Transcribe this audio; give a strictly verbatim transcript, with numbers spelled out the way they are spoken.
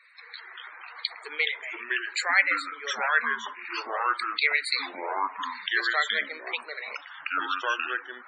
The Minutemen. Minute. Try this and you'll Try this and you'll Guaranteed. Guaranteed. Start drinking pink lemonade. Start drinking